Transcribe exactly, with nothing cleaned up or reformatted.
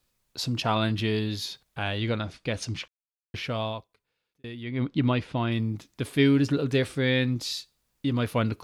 some challenges. Uh, you're going to get some sh- shock. You, you might find the food is a little different. You might find the